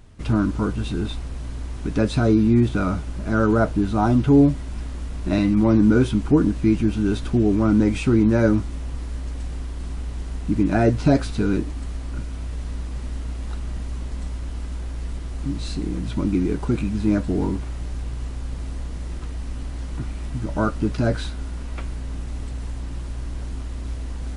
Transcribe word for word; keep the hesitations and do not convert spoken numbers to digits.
return purchases. But that's how you use the Aerowrap design tool. And one of the most important features of this tool, I want to make sure you know, you can add text to it. Let's see, I just want to give you a quick example of the arc the text.